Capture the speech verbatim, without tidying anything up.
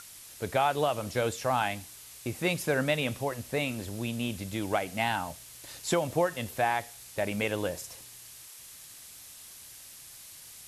But God love him, Joe's trying. He thinks there are many important things we need to do right now. So important, in fact, that he made a list.